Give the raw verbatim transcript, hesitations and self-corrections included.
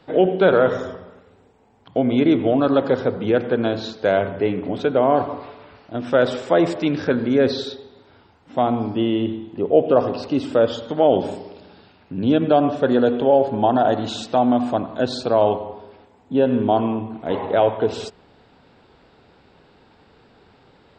op te rig om hierdie wonderlike gebeurtenis te herdenk. Ons het daar in vers vyftien gelees van die, die opdrag, ekskuus, vers twaalf. Neem dan vir julle twaalf manne uit die stamme van Israel, een man uit elke stam.